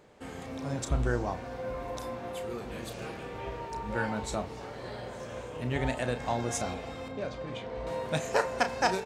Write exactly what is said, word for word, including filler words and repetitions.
I think it's going very well. It's really nice building. Very much so. And you're going to edit all this out. Yeah, it's pretty sure.